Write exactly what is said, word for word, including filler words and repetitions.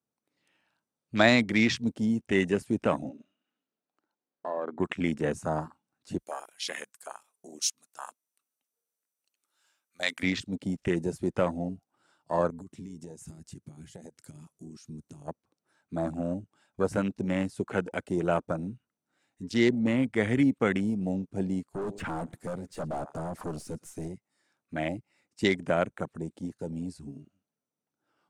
मैं ग्रीष्म की तेजस्विता हूँ और गुठली जैसा छिपा शहद का ऊष्म ताप। मैं ग्रीष्म की तेजस्विता हूँ और गुठली जैसा छिपा शहद का ऊष्म ताप। मैं हूँ वसंत में सुखद अकेलापन, जेब में गहरी पड़ी मूंगफली को छांट कर चबाता फुर्सत से। मैं चेकदार कपड़े की कमीज हूँ।